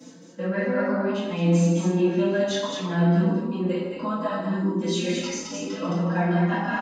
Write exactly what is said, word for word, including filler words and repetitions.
The River originates in the village Cosinadu in the Codadu district state of Karnataka.